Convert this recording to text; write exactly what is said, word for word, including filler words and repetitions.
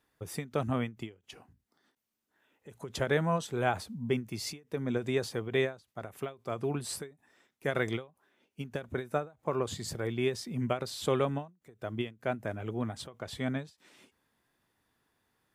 novecientos noventa y ocho. Escucharemos las veintisiete melodías hebreas para flauta dulce que arregló, interpretadas por los israelíes Inbar Solomon, que también canta en algunas ocasiones,